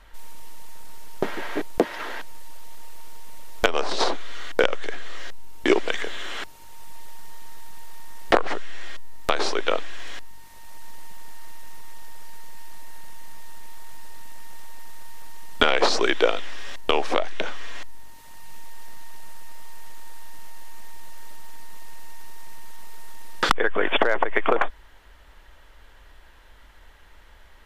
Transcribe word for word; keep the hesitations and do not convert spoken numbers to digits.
And let's, yeah, okay. You'll make it. Perfect. Nicely done. Nicely done. No factor. Everglades traffic eclipse.